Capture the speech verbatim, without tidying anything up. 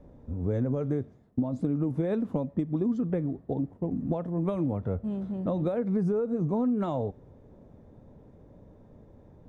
Whenever the monsoon used to fail, from people used to take water from groundwater. Mm-hmm. Now Ghat reserve is gone now.